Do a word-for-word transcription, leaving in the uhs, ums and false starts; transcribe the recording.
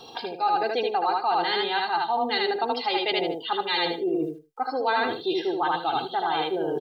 ถึงก่อนก็จริงแต่ว่าก่อนหน้านี้ค่ะห้องนั้นมันต้องใช้เป็นทำงานอื่นก็คือว่างอีกทีคือวันก่อนที่จะไลฟ์เลย